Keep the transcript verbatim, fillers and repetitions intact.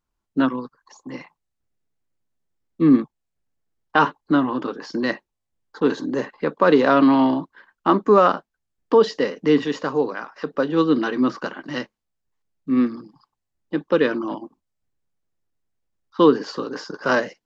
なるほどですね。うん。あ、なるほどですね。そうですね。やっぱり、あの、アンプは通して練習した方が、やっぱり上手になりますからね。うん。やっぱり、あの、そうです、そうです。はい。